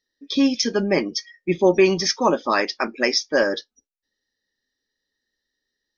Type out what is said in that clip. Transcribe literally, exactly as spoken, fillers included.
key to the mint before being disqualified and placed third.